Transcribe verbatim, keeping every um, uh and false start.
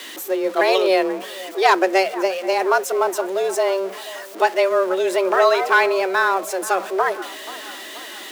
It's the Ukrainian, yeah, but they, they, they had months and months of losing, but they were losing really tiny amounts, and so, right.